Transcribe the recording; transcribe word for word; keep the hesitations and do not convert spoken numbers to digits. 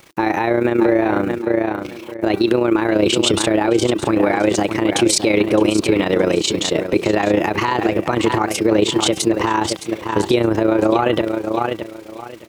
I, I remember, um, remember um, like, even when my relationship started, I was in a point where I was, like, kind of too scared to go into another relationship, because I was, I've had, like, a bunch of toxic relationships in the past. I was dealing with, like, a lot of, a lot of, a lot of,